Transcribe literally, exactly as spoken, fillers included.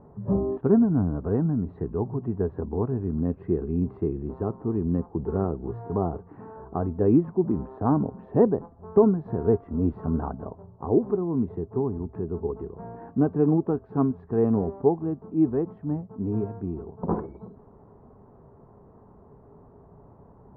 S vremena na vreme mi se dogodi da zaboravim nečije lice ili zatvorim neku dragu stvar, ali da izgubim samog sebe, tome se već nisam nadao. A upravo mi se to juče dogodilo. Na trenutak sam skrenuo pogled i već me nije bilo.